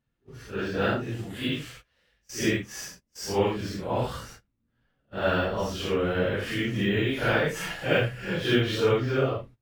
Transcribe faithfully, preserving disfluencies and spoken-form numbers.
Präsidentin von F I F seit zweitausendacht. Äh, also schon eine gefühlte Ewigkeit. Schön, bist du da.